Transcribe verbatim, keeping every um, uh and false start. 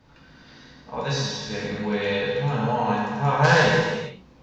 Oh, this is getting weird. Come on. Oh, hey!